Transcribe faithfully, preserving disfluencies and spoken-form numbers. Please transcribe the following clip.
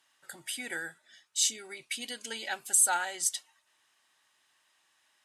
computer, she repeatedly emphasized